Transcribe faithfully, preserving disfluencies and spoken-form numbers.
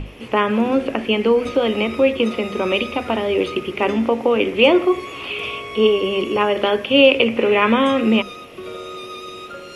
Estamos haciendo uso del network en Centroamérica para diversificar un poco el riesgo. Eh, la verdad que el programa me